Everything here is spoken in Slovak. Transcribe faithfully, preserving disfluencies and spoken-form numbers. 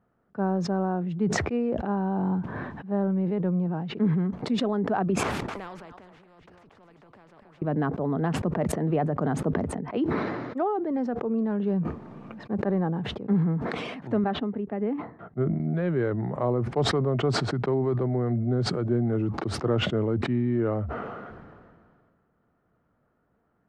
Kázala vždycky a veľmi vedomne vážiť. Uh-huh. Čiže len to, aby si naozaj ten život si človek dokázal užívať naplno, na sto percent, viac ako na sto percent, hej? No, aby nezapomínal, že sme tady na návšteve. Uh-huh. V tom vašom prípade? Neviem, ale v poslednom čase si to uvedomujem dnes a denne, že to strašne letí a